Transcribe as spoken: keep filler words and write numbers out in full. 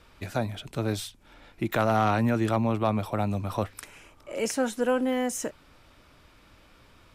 diez años. Entonces, y cada año, digamos, va mejorando mejor. Esos drones